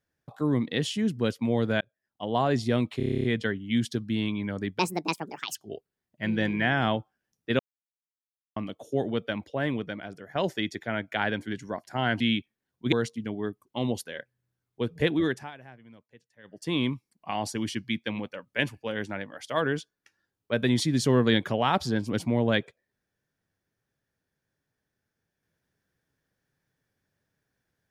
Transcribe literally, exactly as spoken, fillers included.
locker room issues, but it's more that a lot of these young kids are used to being, you know, the best of the best from their high school. And then now they don't on the court with them, playing with them as they're healthy to kind of guide them through these rough times. We first, you know, we're almost there. With Pitt, we were tired of having, even though Pitt's a terrible team, honestly, we should beat them with our bench players, not even our starters. But then you see this sort of like collapses, and it's more like